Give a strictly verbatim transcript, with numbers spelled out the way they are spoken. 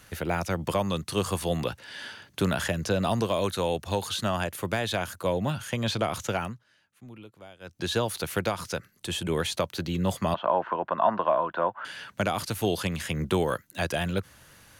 Even later brandend teruggevonden. Toen agenten een andere auto op hoge snelheid voorbij zagen komen, gingen ze erachteraan. Vermoedelijk waren het dezelfde verdachten. Tussendoor stapte die nogmaals over op een andere auto, maar de achtervolging ging door. Uiteindelijk